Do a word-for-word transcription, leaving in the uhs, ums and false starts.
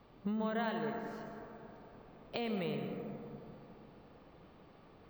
Morales, M.